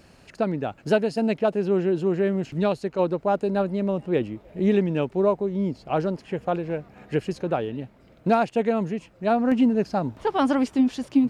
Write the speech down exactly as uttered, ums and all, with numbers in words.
Kto mi da? Za wiosenne kwiaty złoży, złożyłem już wniosek o dopłatę, nawet nie mam odpowiedzi. Ile minęło? Pół roku i nic. A rząd się chwali, że, że wszystko daje, nie? No a z czego ja mam żyć? Ja mam rodzinę tak samo. Co pan zrobi z tymi wszystkimi